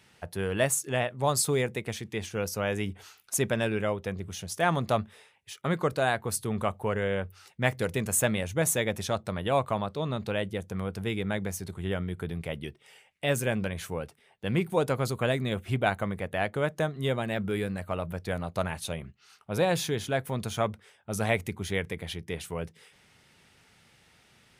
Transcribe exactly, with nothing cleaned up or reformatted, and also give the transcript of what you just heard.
Hát lesz, le, van szóértékesítésről, szóval ez így szépen előre autentikusan ezt elmondtam, és amikor találkoztunk, akkor ö, megtörtént a személyes beszélgetés, adtam egy alkalmat, onnantól egyértelmű volt, a végén megbeszéltük, hogy hogyan működünk együtt. Ez rendben is volt. De mik voltak azok a legnagyobb hibák, amiket elkövettem? Nyilván ebből jönnek alapvetően a tanácsaim. Az első és legfontosabb az a hektikus értékesítés volt.